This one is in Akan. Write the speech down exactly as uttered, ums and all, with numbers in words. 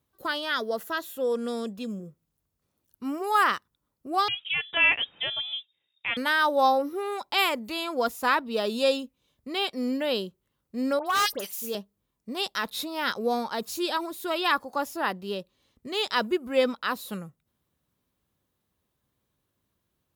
kwan a wɔfa so no di mu. Mmoa a wɔn anaa wɔn ho ɛɛden wɔ saa beaeɛ yi ne nnoe, nnowa akɛseɛ, ne atwe a wɔn akyi ahosuo yɛ akokɔsradeɛ ne abibirem asono.